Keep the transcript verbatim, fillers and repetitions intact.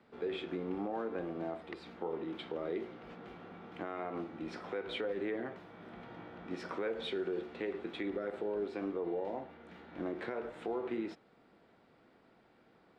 They should be more than enough to support each light. Um, these clips right here, these clips are to take the two by fours into the wall, and I cut four pieces.